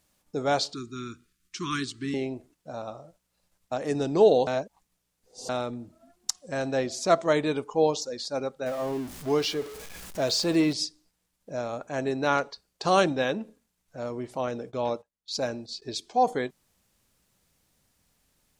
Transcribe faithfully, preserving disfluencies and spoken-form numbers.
the rest of the tribes being uh, uh, in the north. Um, and they separated, of course. They set up their own worship uh, cities. Uh, and in that time then, uh, we find that God sends his prophet